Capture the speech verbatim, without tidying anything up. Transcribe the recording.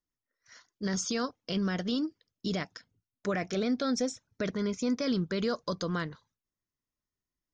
Nació en Mardin, Irak, por aquel entonces perteneciente al Imperio otomano.